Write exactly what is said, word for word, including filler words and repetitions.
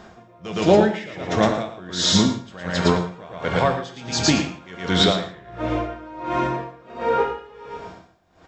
The flourish of the truck offers smooth transfer of harvesting speed if desired.